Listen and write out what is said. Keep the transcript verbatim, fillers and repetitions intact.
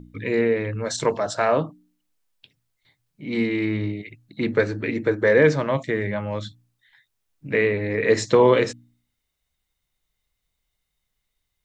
eh, nuestro pasado y, y pues, y pues ver eso, ¿no? Que digamos, de esto es